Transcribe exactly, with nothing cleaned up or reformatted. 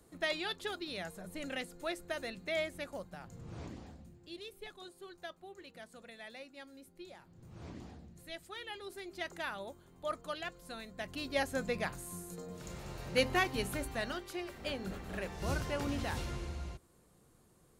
treinta y ocho días sin respuesta del T S J. Inicia consulta pública sobre la ley de amnistía. Se fue la luz en Chacao por colapso en taquillas de gas. Detalles esta noche en Reporte Unidad.